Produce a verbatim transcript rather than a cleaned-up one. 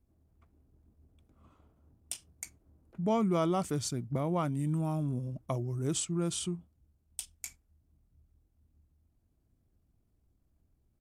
Bọ́ọ̀lù aláfẹsẹ̀gbá wà nínú àwọn àwọ̀ rẹ́súrẹ́sú.